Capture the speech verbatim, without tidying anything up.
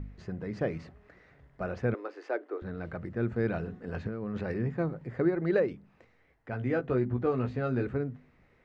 sesenta y seis, para ser más exactos, en la capital federal, en la ciudad de Buenos Aires, es Javier Milei, candidato a diputado nacional del Frente